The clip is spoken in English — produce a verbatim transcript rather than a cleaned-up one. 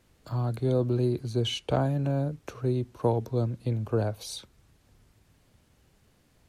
Arguably the Steiner tree problem in graphs.